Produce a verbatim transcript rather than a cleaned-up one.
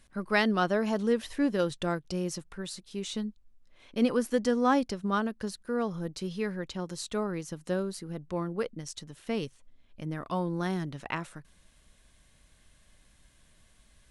Her grandmother had lived through those dark days of persecution, and it was the delight of Monica's girlhood to hear her tell the stories of those who had borne witness to the faith in their own land of Africa.